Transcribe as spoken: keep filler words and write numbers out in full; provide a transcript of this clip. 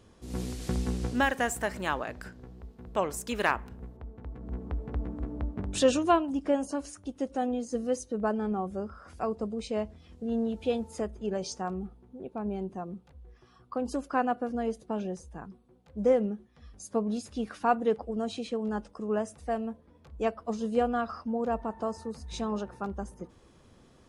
Marta Stachniałek. Polski wrap. Przeżuwam dickensowski tytoń z Wysp Bananowych w autobusie linii pięćset ileś tam, nie pamiętam. Końcówka na pewno jest parzysta. Dym z pobliskich fabryk unosi się nad królestwem jak ożywiona chmura patosu z książek fantastycznych.